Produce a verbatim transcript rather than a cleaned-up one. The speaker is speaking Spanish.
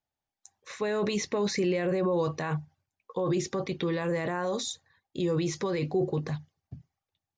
Fue obispo auxiliar de Bogotá, obispo titular de Arados y obispo de Cúcuta.